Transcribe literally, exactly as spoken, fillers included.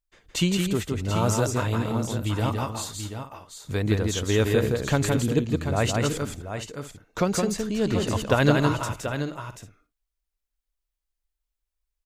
Tief durch die Nase ein und wieder aus. Wenn dir das schwerfällt, kannst du die Lippen leicht öffnen. Konzentriere dich auf deinen Atem.